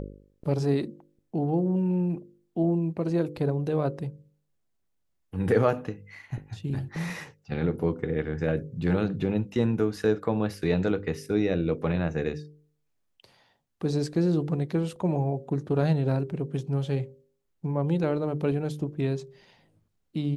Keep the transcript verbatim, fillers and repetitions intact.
Parce, hubo un, un parcial que era un debate. Un debate. Sí. Yo no lo puedo creer. O sea, yo no, yo no entiendo usted cómo estudiando lo que estudia lo ponen a hacer eso. Pues es que se supone que eso es como cultura general, pero pues no sé. A mí la verdad me parece una estupidez. Y